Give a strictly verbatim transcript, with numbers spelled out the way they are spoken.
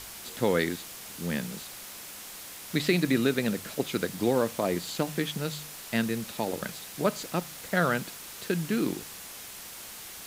toys wins. We seem to be living in a culture that glorifies selfishness and intolerance. What's a parent to do?